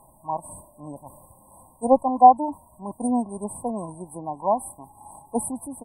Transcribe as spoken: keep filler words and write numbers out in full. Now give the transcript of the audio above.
марш мира. И в этом году мы приняли решение единогласно посвятить